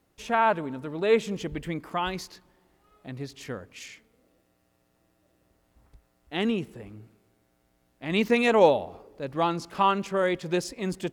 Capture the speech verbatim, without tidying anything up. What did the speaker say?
shadowing of the relationship between Christ and his church. Anything, anything at all that runs contrary to this institution